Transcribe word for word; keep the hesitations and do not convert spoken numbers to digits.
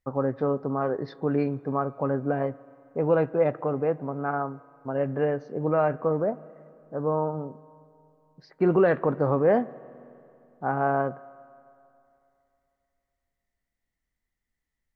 করেছো, তোমার স্কুলিং, তোমার কলেজ লাইফ, এগুলো একটু অ্যাড করবে, তোমার নাম, তোমার অ্যাড্রেস, এগুলো অ্যাড করবে এবং স্কিলগুলো অ্যাড করতে হবে। আর